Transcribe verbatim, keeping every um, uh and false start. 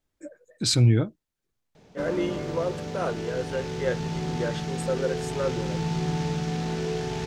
ısınıyor. Yani mantıklı abi ya. Özellikle ya- yaşlı insanlar açısından diyorum.